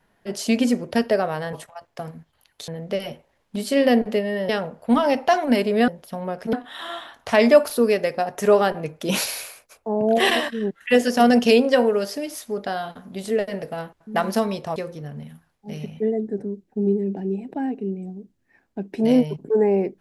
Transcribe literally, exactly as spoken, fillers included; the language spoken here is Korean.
즐기지 못할 때가 많아 좋았던 기억인데 뉴질랜드는 그냥 공항에 딱 내리면 정말 그냥 달력 속에 내가 들어간 느낌. 어, 그래서 저는 개인적으로 스위스보다 뉴질랜드가 음, 남섬이 더 기억이 나네요. 어, 네. 뉴질랜드도 고민을 많이 해봐야겠네요. 아, 비님 네. 덕분에